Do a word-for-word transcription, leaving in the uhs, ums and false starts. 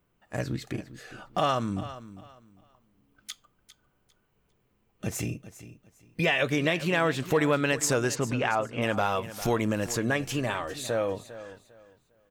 as we speak. Um, um, let's see. Let's see. Let's see. Yeah. Okay. nineteen hours and forty-one minutes. So this will be out in about forty minutes. So nineteen hours. So